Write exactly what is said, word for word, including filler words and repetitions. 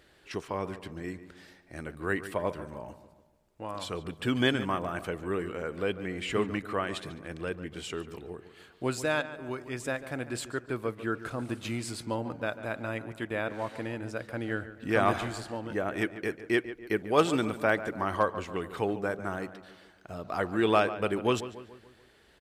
father to me and a great father-in-law. Wow. So, but two men in my life have really uh, led me, showed me Christ, and, and led me to serve the Lord. Was that, is that kind of descriptive of your come to Jesus moment that, that night with your dad walking in? Is that kind of your yeah, come to Jesus moment? Yeah, it, it, it, it wasn't in the fact that my heart was really cold that night. Uh, I realized, but it was